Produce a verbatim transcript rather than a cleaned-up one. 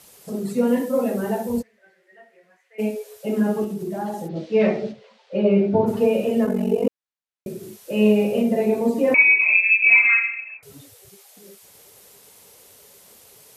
soluciona el problema de la concentración de la tierra esté en una política de acceso a tierra. Eh, porque en la medida que eh, entreguemos tierra,